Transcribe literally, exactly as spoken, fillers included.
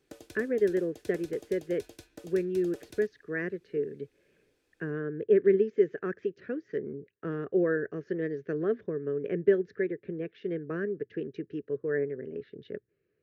I read a little study that said that when you express gratitude, um, it releases oxytocin, uh, or also known as the love hormone, and builds greater connection and bond between two people who are in a relationship.